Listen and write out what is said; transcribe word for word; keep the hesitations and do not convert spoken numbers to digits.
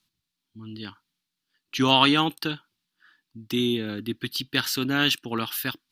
comment dire, tu orientes des, euh, des petits personnages pour leur faire